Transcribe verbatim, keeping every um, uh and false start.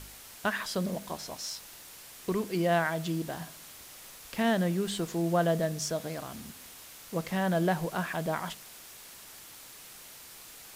أحسن القصص رؤيا عجيبة. كان يوسف ولدا صغيرا وكان له أحد عشر